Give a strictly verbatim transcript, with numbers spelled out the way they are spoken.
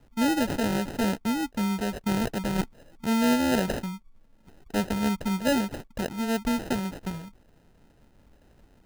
Medicine is certainly some definite evidence in their medicine, as I am convinced that you will be satisfied.